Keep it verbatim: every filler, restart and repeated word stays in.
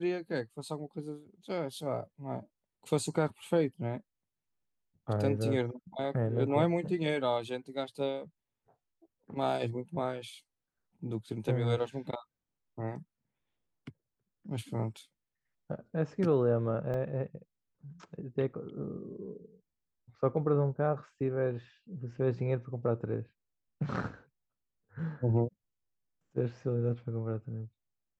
queria que, é, que fosse alguma coisa, já, sei lá, não é? Que fosse o carro perfeito, não é? Pá, Tanto exato. dinheiro, não é, É, não não é muito dinheiro, ó, a gente gasta mais, muito mais do que trinta mil euros num carro, não é? Mas pronto. É seguir o lema. É, é, é, é, só compras um carro se tiveres, se tiveres dinheiro para comprar três. Uhum. Se tiveres possibilidades para comprar três.